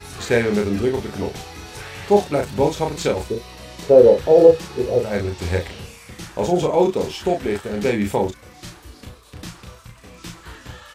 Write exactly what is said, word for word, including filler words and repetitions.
zijn we met een druk op de knop. Toch blijft de boodschap hetzelfde. Vrijwel alles is uiteindelijk te hacken. Als onze auto's, stoplichten en babyfoons